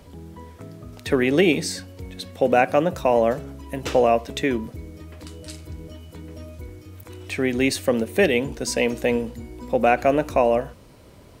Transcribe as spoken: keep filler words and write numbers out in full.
To release, just pull back on the collar and pull out the tube. To release from the fitting, the same thing, pull back on the collar